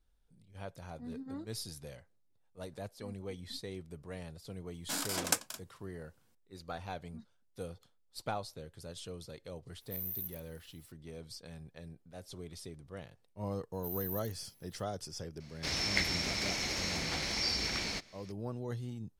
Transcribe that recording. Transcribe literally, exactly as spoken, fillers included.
you have to have mm-hmm. the, the missus there. Like, that's the only way you save the brand. That's the only way you save the career is by having the spouse there, because that shows like, oh, we're standing together. She forgives, and and that's the way to save the brand. Or or Ray Rice, they tried to save the brand. Oh, the one where he